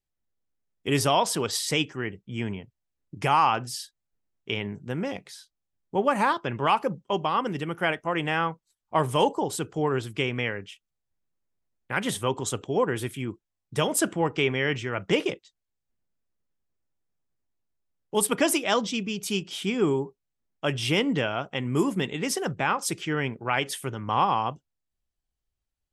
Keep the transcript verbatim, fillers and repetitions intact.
It is also a sacred union. God's in the mix. Well, what happened? Barack Obama and the Democratic Party now are vocal supporters of gay marriage. Not just vocal supporters. If you don't support gay marriage, you're a bigot. Well, it's because the L G B T Q agenda and movement, it isn't about securing rights for the mob.